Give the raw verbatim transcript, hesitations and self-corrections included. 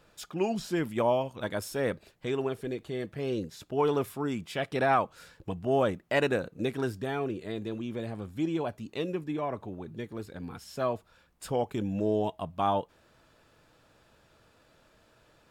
Exclusive, y'all. Like I said, Halo Infinite campaign, spoiler free. Check it out. My boy, editor, Nicholas Downey. And then we even have a video at the end of the article with Nicholas and myself talking more about